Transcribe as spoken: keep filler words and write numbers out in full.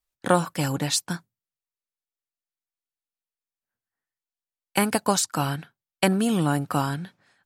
rohkeudesta. Enkä koskaan, en milloinkaan,